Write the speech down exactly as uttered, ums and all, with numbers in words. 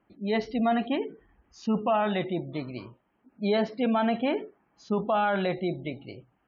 EST মানে কি superlative degree EST মানে কি সুপারলেটিভ ডিগ্রি